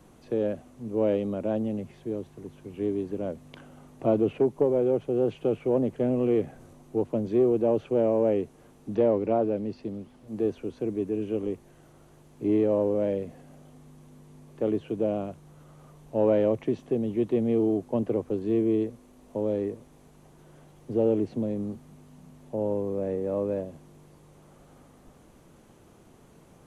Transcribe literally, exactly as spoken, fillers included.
Dvoje ima ranjenih, svi ostali su živi i zdravi. Pa do sukoba je došlo zato što su oni krenuli u ofanzivu da osvoje ovaj deo grada, mislim, gde su Srbi držali i ovaj, hteli su da ovaj, očiste, međutim i u kontraofanzivi ovaj, zadali smo im ovaj, ove